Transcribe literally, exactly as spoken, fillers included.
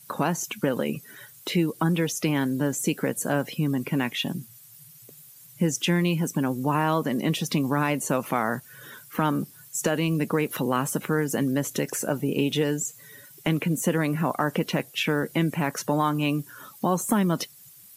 quest, really, to understand the secrets of human connection. His journey has been a wild and interesting ride so far, from studying the great philosophers and mystics of the ages and considering how architecture impacts belonging while simultaneously